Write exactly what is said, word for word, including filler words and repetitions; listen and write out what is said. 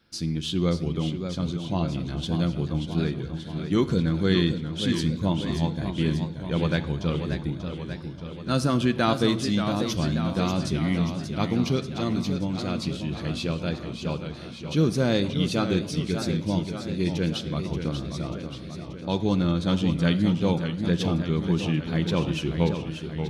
新的室外活动，像是跨年啊、圣诞活动之类的，有可能会视情况然后改变要不要戴口罩的规定。那像去搭飞机、搭船、搭捷运、搭公车这样的情况下，其实还是要戴口罩的。只有在以下的几个情况才可以暂时把口罩拿下来，包括呢，像是你在运动、在唱歌或是拍照的时候，